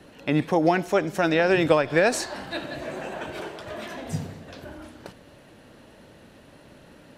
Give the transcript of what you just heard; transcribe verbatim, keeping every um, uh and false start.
and you put one foot in front of the other and you go like this.